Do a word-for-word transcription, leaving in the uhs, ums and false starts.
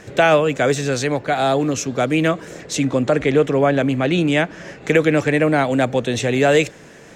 y que a veces hacemos cada uno su camino sin contar que el otro va en la misma línea, creo que nos genera una, una potencialidad extra.